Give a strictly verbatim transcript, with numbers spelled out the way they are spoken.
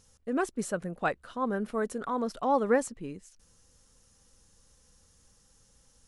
It must be something quite common, for it's in almost all the recipes.